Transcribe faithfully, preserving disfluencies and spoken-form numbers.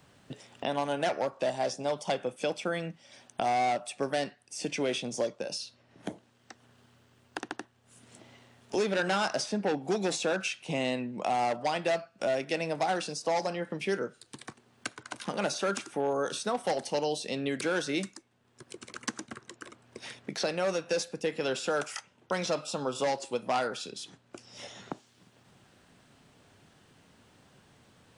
and on a network that has no type of filtering uh, to prevent situations like this. Believe it or not, a simple Google search can uh, wind up uh, getting a virus installed on your computer. I'm going to search for snowfall totals in New Jersey because I know that this particular search brings up some results with viruses.